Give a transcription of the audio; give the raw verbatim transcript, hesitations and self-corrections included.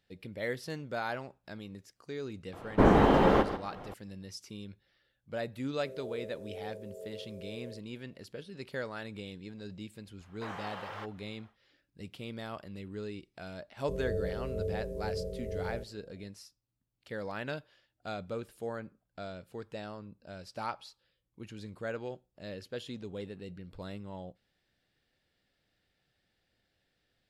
the comparison, but I don't, I mean, it's clearly different. It's a lot different than this team. But I do like the way that we have been finishing games, and even, especially the Carolina game, even though the defense was really bad that whole game, they came out and they really uh, held their ground in the past, last two drives against Carolina, uh, both four, uh, fourth down uh, stops, which was incredible, uh, especially the way that they'd been playing all